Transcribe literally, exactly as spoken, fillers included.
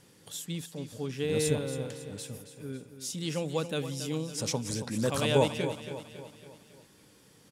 suivre ton projet. Bien sûr, bien sûr, bien sûr. Euh, si les gens voient ta vision, sachant que vous êtes les maîtres à bord.